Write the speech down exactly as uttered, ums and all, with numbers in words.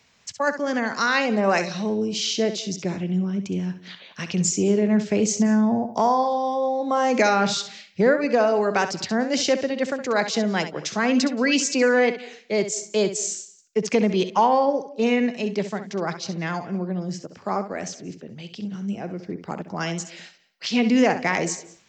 sparkle in her eye, and they're like, holy shit, she's got a new idea. I can see it in her face now. Oh my gosh. Here we go. We're about to turn the ship in a different direction. Like, we're trying to re-steer it. It's, it's, it's going to be all in a different direction now, and we're going to lose the progress we've been making on the other three product lines. We can't do that, guys.